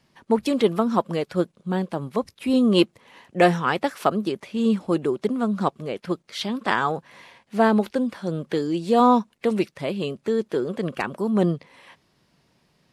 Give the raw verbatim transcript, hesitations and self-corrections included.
Một chương trình văn học nghệ thuật mang tầm vóc chuyên nghiệp, đòi hỏi tác phẩm dự thi hội đủ tính văn học nghệ thuật sáng tạo và một tinh thần tự do trong việc thể hiện tư tưởng tình cảm của mình.